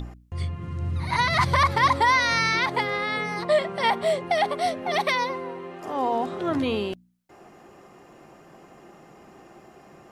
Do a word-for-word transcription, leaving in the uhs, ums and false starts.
Oh, honey.